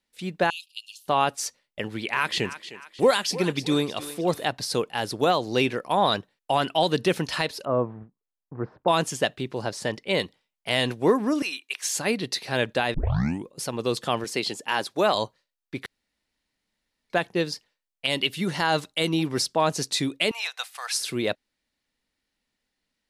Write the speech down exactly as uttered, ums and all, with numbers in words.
feedback, thoughts, and reactions. We're actually going to be doing a fourth episode as well later on, on all the different types of responses that people have sent in. And we're really excited to kind of dive into some of those conversations as well, because perspectives. And if you have any responses to any of the first three episodes,